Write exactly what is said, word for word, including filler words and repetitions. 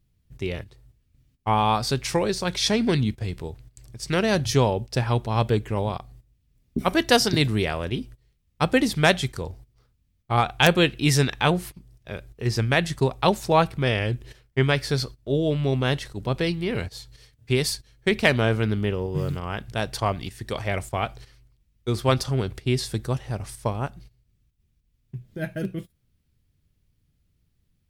at the end. Uh, so Troy's like, shame on you people. It's not our job to help Abed grow up. Abed doesn't need reality. Abed is magical. Uh, Abed is an elf, uh, is a magical elf-like man who makes us all more magical by being near us. Pierce, who came over in the middle of the night, that time that you forgot how to fart. There was one time when Pierce forgot how to fart.